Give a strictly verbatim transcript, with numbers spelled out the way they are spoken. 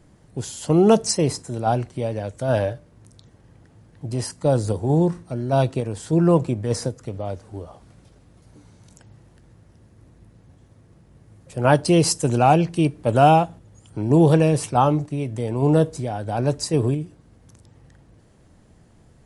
उस सुन्नत से इस्तेदलाल किया जाता है जिसका ज़हूर अल्लाह के रसूलों की बेसत के बाद हुआ। चुनाचे इस्तेदलाल की इब्तिदा नूह अलैहिस्सलाम की देनूनत या अदालत से हुई,